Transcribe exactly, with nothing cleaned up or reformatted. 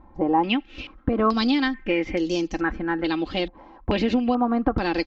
del año, pero mañana, que es el Día Internacional de la Mujer, pues es un buen momento para recordar